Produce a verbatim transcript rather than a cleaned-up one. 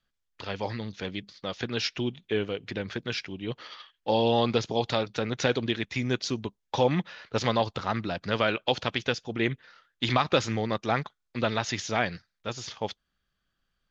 drei Wochen ungefähr wieder, in Fitnessstudio, äh, wieder im Fitnessstudio. Und das braucht halt seine Zeit, um die Routine zu bekommen, dass man auch dran bleibt, ne? Weil oft habe ich das Problem, ich mache das einen Monat lang und dann lasse ich es sein. Das ist oft